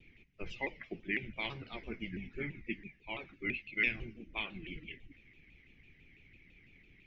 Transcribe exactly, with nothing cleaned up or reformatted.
Das Hauptproblem waren aber die im künftigen Park durchquerenden Bahnlinien.